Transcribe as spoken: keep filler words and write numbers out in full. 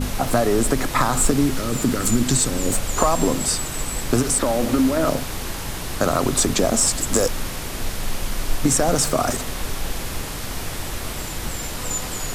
That is, the capacity of the government to solve problems. Does it solve them well? And I would suggest that be satisfied.